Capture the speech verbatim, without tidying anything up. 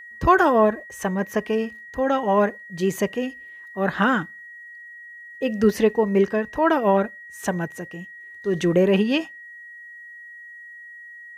थोड़ा और समझ सके, थोड़ा और जी सके और हाँ, एक दूसरे को मिलकर थोड़ा और समझ सकें। तो जुड़े रहिए।